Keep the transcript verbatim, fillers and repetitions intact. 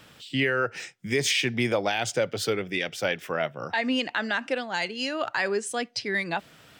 here. This should be the last episode of the Upside forever. I mean, I'm not going to lie to you. I was like tearing up